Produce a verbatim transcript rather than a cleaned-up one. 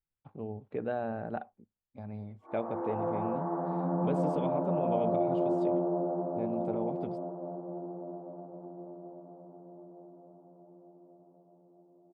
وكده لأ، يعني في كوكب تاني فاهمني. بس صراحة ما برجحهاش في الصيف، لأن أنت لو رحت في